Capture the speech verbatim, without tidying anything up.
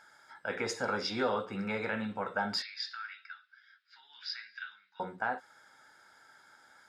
Aquesta regió tingué gran importància històrica, fou el centre d'un comtat.